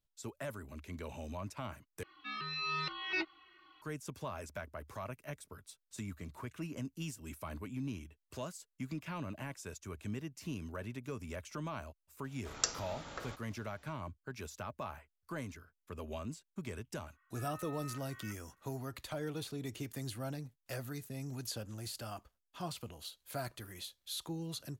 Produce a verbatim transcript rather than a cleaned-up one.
so everyone can go home on time. Grade supplies backed by product experts, so you can quickly and easily find what you need. Plus, you can count on access to a committed team ready to go the extra mile for you. Call, click Grainger dot com, or just stop by. Grainger, for the ones who get it done. Without the ones like you, who work tirelessly to keep things running, everything would suddenly stop. Hospitals, factories, schools, and